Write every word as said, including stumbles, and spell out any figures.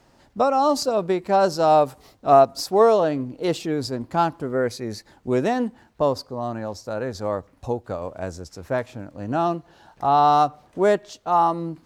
but also because of uh, swirling issues and controversies within postcolonial studies, or POCO as it's affectionately known, uh, which um,